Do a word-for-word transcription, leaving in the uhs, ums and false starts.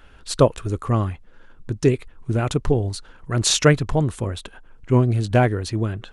stopped with a cry, but Dick, without a pause, ran straight upon the forester, drawing his dagger as he went.